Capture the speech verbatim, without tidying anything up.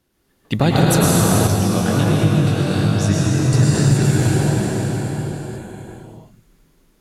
Die Beiträge sind